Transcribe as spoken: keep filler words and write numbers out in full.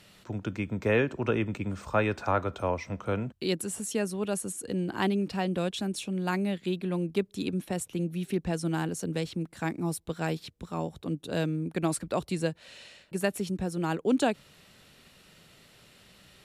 Punkte gegen Geld oder eben gegen freie Tage tauschen können. Jetzt ist es ja so, dass es in einigen Teilen Deutschlands schon lange Regelungen gibt, die eben festlegen, wie viel Personal es in welchem Krankenhausbereich braucht. Und ähm, genau, es gibt auch diese gesetzlichen Personalunter